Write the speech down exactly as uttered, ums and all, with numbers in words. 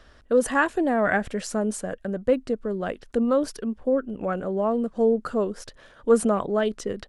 It was half an hour after sunset, and the Big Dipper light, the most important one along the whole coast, was not lighted.